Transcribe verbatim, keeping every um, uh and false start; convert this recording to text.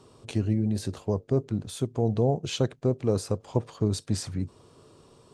qui réunit ces trois peuples. Cependant, chaque peuple a sa propre spécificité.